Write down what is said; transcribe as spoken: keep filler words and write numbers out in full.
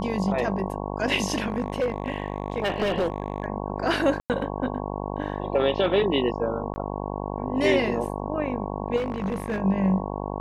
牛耳キャベツとかで調べて、結構作ったりとか。なんかめっちゃ便利ですよ、なんか。ねえ、すごい便利ですよね。